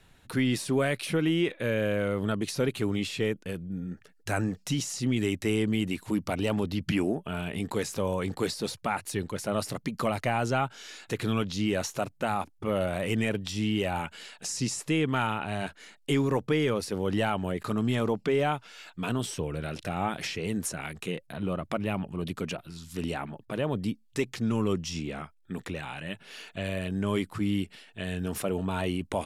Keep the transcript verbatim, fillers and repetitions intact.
Qui su Actually eh, una big story che unisce eh, tantissimi dei temi di cui parliamo di più eh, in questo, in questo spazio, in questa nostra piccola casa: tecnologia, startup, eh, energia, sistema eh, europeo, se vogliamo, economia europea, ma non solo, in realtà scienza anche. Allora parliamo, ve lo dico già, sveliamo, parliamo di tecnologia nucleare. Eh, noi qui eh, non faremo mai po-